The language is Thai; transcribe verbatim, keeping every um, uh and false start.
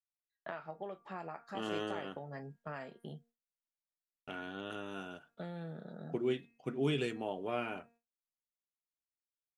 อ่าเขาก็ลดภาระค่าอ่ใช้จ่ายตรงานั้นไปอ่าอืมคุณอุ้ยคุณอุ้ยเลยมองว่า